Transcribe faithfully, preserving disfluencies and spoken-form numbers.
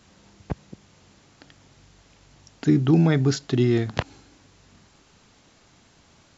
ты думай быстрее